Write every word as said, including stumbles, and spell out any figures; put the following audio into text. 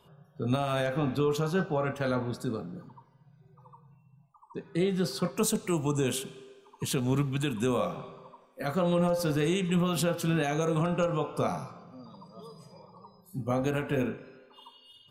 তো না, এখন জোশ আছে, পরে ঠেলা বুঝতে পারবেন। তো এই যে ছোট্ট ছোট্ট উপদেশ এসব মুরব্বীদের দেওয়া, এখন মনে হচ্ছে যে এই ইবনে ফজল সাহেব ছিলেন এগারো ঘন্টার বক্তা বাগেরহাটের